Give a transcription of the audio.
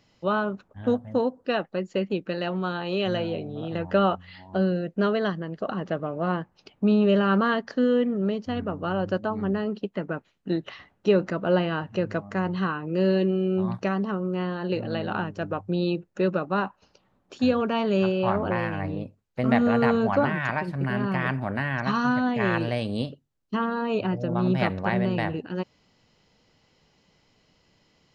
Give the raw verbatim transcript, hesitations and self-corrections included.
ว่าฟลุกอ่าเป็นฟลุกกับเป็นเซนทีฟไปแล้วไหมอ๋ออะไรอย่างนี้อ๋อแล้วก็เออณเวลานั้นก็อาจจะแบบว่ามีเวลามากขึ้นไม่ใช่อืแบบว่าเราจะต้องมามนั่งคิดแต่แบบเกี่ยวกับอะไรอ่ะเกี่ยวกับการหาเงินเนาะการทำงานหรืออือะไรเราอาจจะแบบมมีฟีลแบบว่าอ่าเที่ยวได้แล้พักผ่อวอะไรนบ้างอย่างนี้อะไรอย่างนี้เป็นเออแบบระดับหัวหน้าก็อาจจะราชำนาเป็นไปได้ญการหัวหน้านะใช่ผู้จัดการอะไรอย่างนี้ใช่โอ้อาจจะมีวางแผนแบบตำแหน่ไว้เป็นแบบ งหรืออะไร